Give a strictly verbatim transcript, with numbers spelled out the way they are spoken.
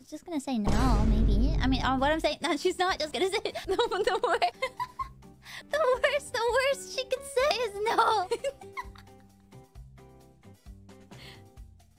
just gonna say no, maybe. I mean, uh, what I'm saying... No, she's not just gonna say... No, the worst... the worst, the worst she can say is no.